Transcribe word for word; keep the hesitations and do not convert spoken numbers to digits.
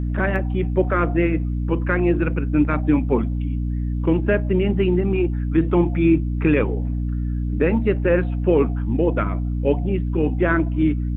kajaki, pokazy, spotkanie z reprezentacją Polski. Koncerty między innymi wystąpi Kleo. Będzie też folk, moda, ognisko, pianki,